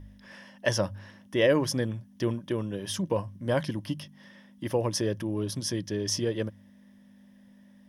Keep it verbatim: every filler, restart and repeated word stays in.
Altså, det er jo sådan en, det er jo, det er jo en super mærkelig logik, i forhold til, at du sådan set uh, siger, jamen,